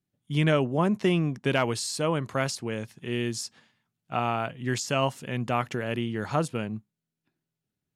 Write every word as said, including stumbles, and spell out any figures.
you know, one thing that I was so impressed with is uh, yourself and Doctor Eddie, your husband,